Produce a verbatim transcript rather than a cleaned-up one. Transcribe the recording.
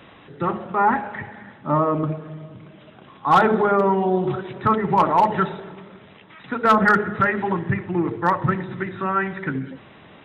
stuff back. Um, I will tell you what, I'll just sit down here at the table and people who have brought things to be signed can